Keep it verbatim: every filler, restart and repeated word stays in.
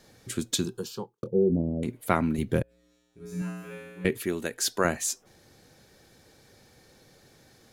which was to a shock to all my family, but it was in Wakefield Express.